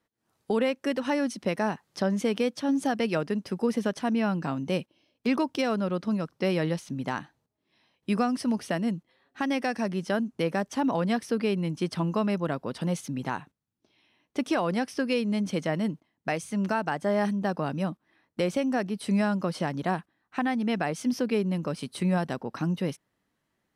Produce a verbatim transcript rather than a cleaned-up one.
올해 끝 화요 집회가 전 세계 천사백팔십이 곳에서 참여한 가운데 일곱 개 언어로 통역돼 열렸습니다. 유광수 목사는 한 해가 가기 전 내가 참 언약 속에 있는지 점검해보라고 전했습니다. 특히 언약 속에 있는 제자는 말씀과 맞아야 한다고 하며 내 생각이 중요한 것이 아니라 하나님의 말씀 속에 있는 것이 중요하다고 강조했습니다.